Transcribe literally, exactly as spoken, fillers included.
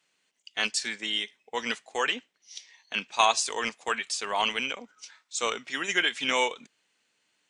and to the organ of Corti and pass the organ of Corti to the round window. So it'd be really good if you know